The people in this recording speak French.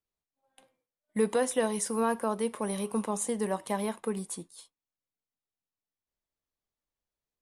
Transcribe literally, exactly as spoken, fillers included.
Le poste leur est souvent accordé pour les récompenser de leur carrière politique.